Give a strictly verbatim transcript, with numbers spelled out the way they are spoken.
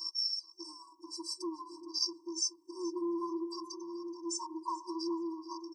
There's a storm, the ship is really uncomfortable, and it's having a